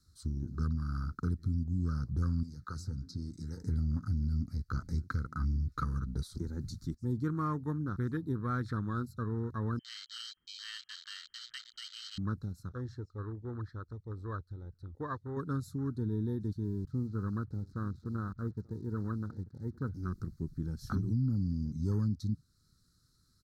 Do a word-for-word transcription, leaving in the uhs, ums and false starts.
su gama ƙarfin gwiwa don ya kasance ire-iren wa'annan aika-aikar an kawar da su. Mai girma gwamna bai daɗe ba jami'an tsaro a wani matasa ɗan shekaru goma sha takwas zuwa talatin. Ko akwai waɗansu dalilai da ke tunzura matasan suna aikata irin wannan aika-aikar? Al'umman yawancin